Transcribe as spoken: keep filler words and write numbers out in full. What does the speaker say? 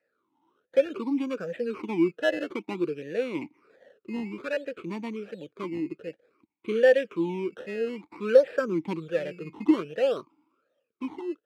저는 조금 전에 강승희 씨가 울타리를 쳤다 그러길래 그냥 사람들 지나다니지 못하고 이렇게 빌라를 두, 둘러싼 울타리인 줄 알았더니 그게 아니라 무슨